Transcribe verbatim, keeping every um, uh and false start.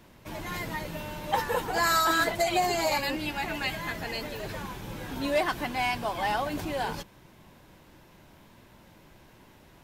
ไม่ได้อะไรเลยลาไปเลยอันนั้นมีไว้ทำไมหักคะแนนจริงมีไว้หักคะแนนบอกแล้วไม่เชื่อ